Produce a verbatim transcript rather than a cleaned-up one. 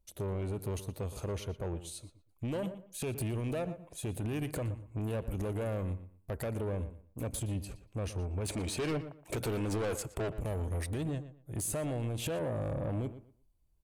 что из этого что-то хорошее получится. Но все это ерунда, все это лирика. Я предлагаю покадрово обсудить нашу восьмую серию, которая называется «По праву рождения». И с самого начала мы